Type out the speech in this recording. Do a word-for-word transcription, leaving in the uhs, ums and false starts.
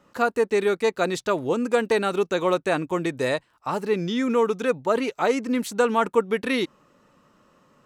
ಖಾತೆ ತೆರ್ಯೋಕೆ ಕನಿಷ್ಠ ಒಂದ್ ಗಂಟೆನಾದ್ರೂ ತಗೊಳತ್ತೆ ಅನ್ಕೊಂಡಿದ್ದೆ, ಆದ್ರೆ ನೀವ್ ನೋಡುದ್ರೆ ಬರೀ ಐದ್ ನಿಮಿಷ್ದಲ್ ಮಾಡ್ಕೊಟ್ಬಿಟ್ರಿ!